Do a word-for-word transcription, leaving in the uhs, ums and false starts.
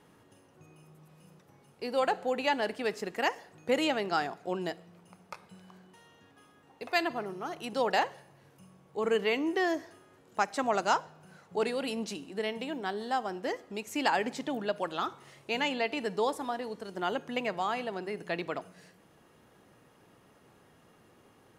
இதோட பொடியாக நறுக்கி வச்சிருக்கிற பெரிய வெங்காயம் ஒன்று. இப்போ என்ன பண்ணணும்னா இதோட ஒரு ரெண்டு பச்சை மிளகா, ஒரே ஒரு இஞ்சி, இது ரெண்டையும் நல்லா வந்து மிக்சியில் அடிச்சுட்டு உள்ளே போடலாம். ஏன்னா இல்லாட்டி இது தோசை மாதிரி ஊற்றுறதுனால பிள்ளைங்க வாயில் வந்து இது கடிப்படும்.